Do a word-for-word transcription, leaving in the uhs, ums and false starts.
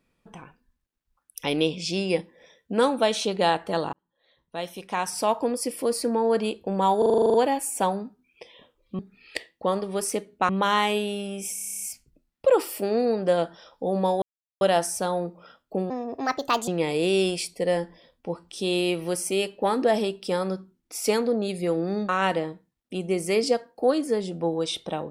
Tá. A energia não vai chegar até lá. Vai ficar só como se fosse uma, ori- uma oração. Quando você mais profunda, ou uma oração com uma pitadinha extra, porque você, quando é reikiano, sendo nível um, para e deseja coisas boas para